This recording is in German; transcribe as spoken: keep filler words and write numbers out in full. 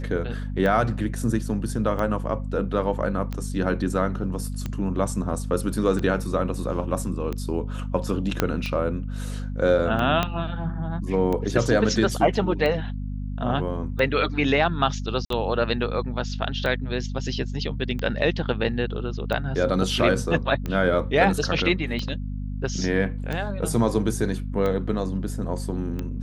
Ja, die wichsen sich so ein bisschen da rein auf ab, darauf ein ab, dass die halt dir sagen können, was du zu tun und lassen hast. Weißt du, beziehungsweise dir halt zu sagen, dass du es einfach lassen sollst. So, Hauptsache die können entscheiden. Ähm, ah, so, ich hatte ja mit denen das alte Modell. Aber wenn du irgendwie Lärm machst oder so, oder wenn du irgendwas veranstalten willst, was sich jetzt nicht unbedingt an Ältere wendet oder so, dann hast ja, du... Ja, dann ist scheiße. ja, ja, ja das Kacke. Verstehen die nicht, ne? Das, nee, ja, genau. Das ist immer so ein bisschen, ich bin da so ein bisschen aus so einem